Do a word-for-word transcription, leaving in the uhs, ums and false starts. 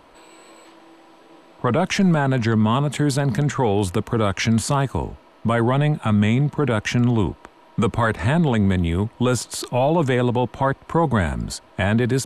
Production Manager monitors and controls the production cycle by running a main production loop. The Part Handling menu lists all available part programs, and it is